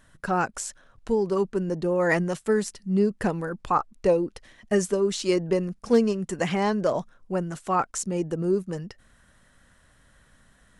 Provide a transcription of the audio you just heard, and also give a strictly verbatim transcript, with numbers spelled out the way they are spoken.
Cox pulled open the door, and the first newcomer popped out, as though she had been clinging to the handle when the fox made the movement.